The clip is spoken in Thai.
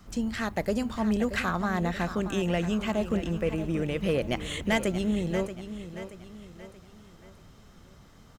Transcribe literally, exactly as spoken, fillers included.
จริงค่ะแต่ก็ยังพอมีลูกค้ามานะคะคุณอิงและยิ่งถ้าได้คุณอิงไปรีวิวในเพจเนี่ยน่าจะยิ่งมีลูก